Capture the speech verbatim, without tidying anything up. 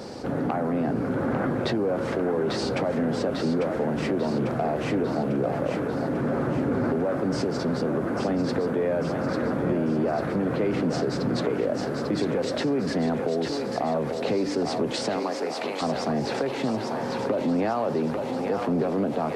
Iran. Two F fours tried to intercept a U F O and shoot on the uh, shoot upon the U F O. The weapon systems of the planes go dead. The uh, communication systems go dead. These are just two examples of cases which sound like they came out of science fiction, but in reality, they're from government documents.